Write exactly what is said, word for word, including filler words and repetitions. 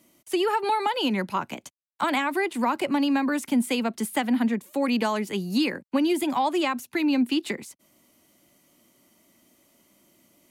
so you have more money in your pocket. On average, Rocket Money members can save up to seven hundred forty dollars a year when using all the app's premium features.